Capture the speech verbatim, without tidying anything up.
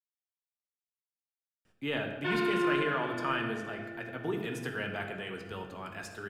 Yeah, the use case that I hear all the time is like, I, I believe Instagram back in the day was built on S three